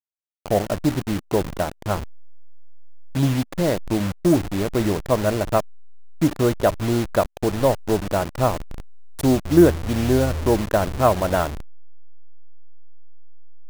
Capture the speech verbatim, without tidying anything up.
ของอธิบดีกรมการข้าวมีแค่กลุ่มผู้เสียประโยชน์เท่านั้นแหละครับที่เคยจับมือกับคนนอกกรมการข้าวสูบเลือดกินเนื้อกรมการข้าวมานาน